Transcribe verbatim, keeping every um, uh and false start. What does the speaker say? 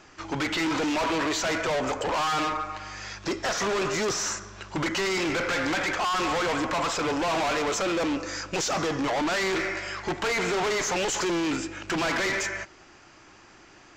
who became the model reciter of the Quran, the affluent youth who became the pragmatic envoy of the Prophet sallallahu alaihi wasallam, Mus'ab ibn Umair, who paved the way for Muslims to migrate